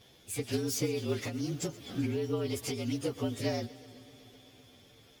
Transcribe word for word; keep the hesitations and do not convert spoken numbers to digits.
Se produce el volcamiento y luego el estrellamiento contra el